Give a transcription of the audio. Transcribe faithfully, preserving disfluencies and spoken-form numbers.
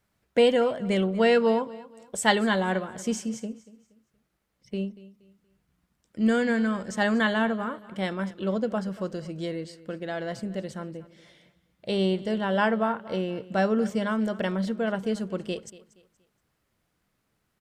pero del huevo sale una larva. Sí, sí, sí. Sí. No, no, no. Sale una larva, que además luego te paso fotos si quieres, porque la verdad es interesante. Eh, entonces la larva eh, va evolucionando, pero además es súper gracioso porque